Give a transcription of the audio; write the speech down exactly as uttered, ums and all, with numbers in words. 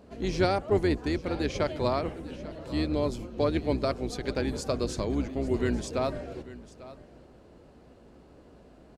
E já aproveitei para deixar claro que nós podem contar com a Secretaria de Estado da Saúde, com o Governo do Estado,